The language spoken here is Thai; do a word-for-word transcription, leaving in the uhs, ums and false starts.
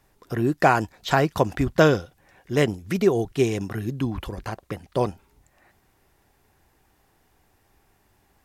หรือการใช้คอมพิวเตอร์เล่นวิดีโอเกมหรือดูโทรทัศน์เป็นต้น